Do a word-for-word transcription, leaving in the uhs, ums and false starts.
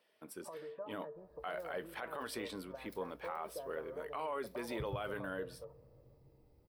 Is, you know, I, I've had conversations with people in the past where they're like, oh, I was busy at eleven, or I was